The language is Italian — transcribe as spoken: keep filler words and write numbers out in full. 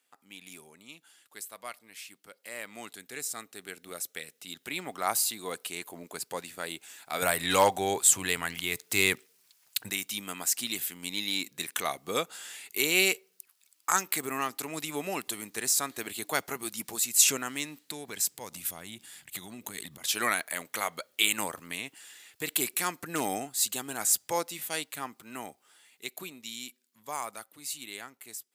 milioni. Questa partnership è molto interessante per due aspetti. Il primo classico è che comunque Spotify avrà il logo sulle magliette dei team maschili e femminili del club, e anche per un altro motivo molto più interessante, perché qua è proprio di posizionamento per Spotify, perché comunque il Barcellona è un club enorme, perché Camp Nou si chiamerà Spotify Camp Nou, e quindi va ad acquisire anche